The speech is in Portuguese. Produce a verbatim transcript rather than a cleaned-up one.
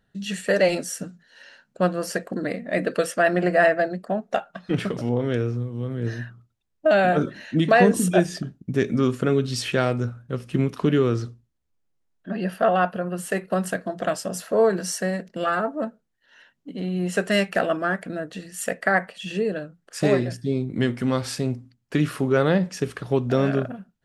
diferença quando você comer. Aí depois você vai me ligar e vai me contar. Eu vou mesmo, eu vou mesmo. É, Mas me conta mas desse, de- do frango desfiado. Eu fiquei muito curioso. eu ia falar para você que quando você comprar suas folhas, você lava e você tem aquela máquina de secar que gira Sei, folha. sim, meio que uma centrífuga, né? Que você fica rodando.